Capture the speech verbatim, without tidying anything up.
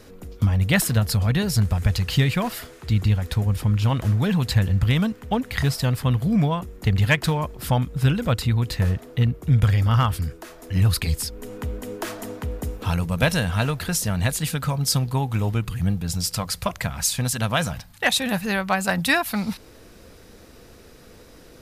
Meine Gäste dazu heute sind Babette Kirchhoff, die Direktorin vom John und Will Hotel in Bremen, und Christian von Rumohr, dem Direktor vom The Liberty Hotel in Bremerhaven. Los geht's! Hallo Babette, hallo Christian, herzlich willkommen zum Go Global Bremen Business Talks Podcast. Schön, dass ihr dabei seid. Ja, schön, dass wir dabei sein dürfen.